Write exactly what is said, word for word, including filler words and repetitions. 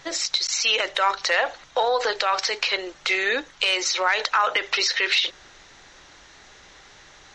to see a doctor, all the doctor can do is write out a prescription.